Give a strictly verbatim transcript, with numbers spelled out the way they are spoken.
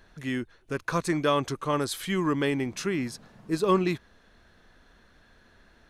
argue that cutting down Turkana's few remaining trees is only